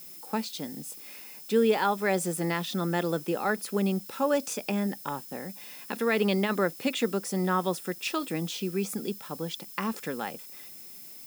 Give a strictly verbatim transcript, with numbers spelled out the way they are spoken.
questions. Julia Alvarez is a National Medal of the Arts winning poet and author. After writing a number of picture books and novels for children, she recently published Afterlife.